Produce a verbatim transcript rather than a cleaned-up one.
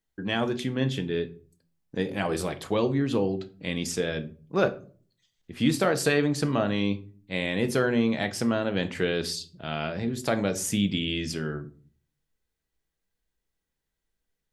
now that you mentioned it, now he's like twelve years old, and he said, look, if you start saving some money and it's earning X amount of interest, uh, he was talking about C Ds or